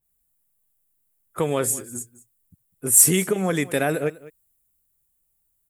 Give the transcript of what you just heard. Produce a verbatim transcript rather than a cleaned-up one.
Como, s- s- sí, como literal.